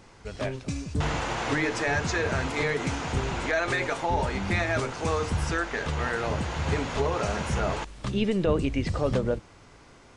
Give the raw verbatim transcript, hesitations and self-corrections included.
Reattach it on here. You, you gotta make a hole. You can't have a closed circuit where it'll implode on itself. Even though it is called a